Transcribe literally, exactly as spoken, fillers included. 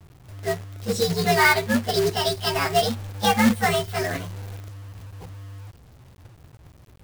Decisive largo per interi cadaveri e avanzò nel salone.